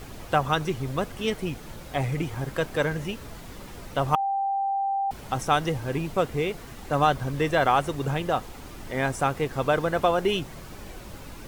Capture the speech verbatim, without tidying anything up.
तव्हांजी हिम्मत कीअं थी अहिड़ी हरकत करण जी? तव्हां असांजे हरीफ़ खे तव्हां धंधे जा राज़ ॿुधाईंदा ऐं असांखे ख़बर बि न पवंदी।